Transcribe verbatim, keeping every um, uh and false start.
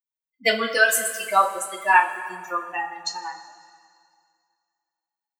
De multe ori se stricau peste gard dintr-o grabă în cealaltă.